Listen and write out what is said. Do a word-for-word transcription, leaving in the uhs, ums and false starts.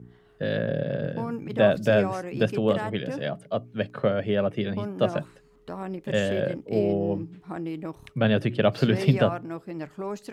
Eh, där, där det stora som skiljer sig att, att Växjö hela tiden hittar sätt. Eh, och, men jag tycker absolut inte att